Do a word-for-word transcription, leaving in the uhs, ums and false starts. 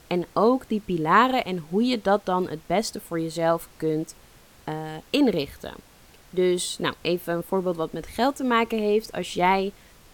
En ook die pilaren en hoe je dat dan het beste voor jezelf kunt uh, inrichten. Dus nou, even een voorbeeld wat met geld te maken heeft. Als jij